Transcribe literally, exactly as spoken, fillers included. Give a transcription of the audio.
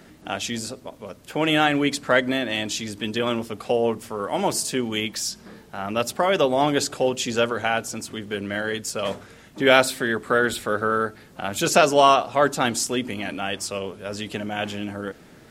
Uh, she's about twenty-nine weeks pregnant, and she's been dealing with a cold for almost two weeks. Um, that's probably the longest cold she's ever had since we've been married, so do ask for your prayers for her. Uh, she just has a lot hard time sleeping at night, so as you can imagine, her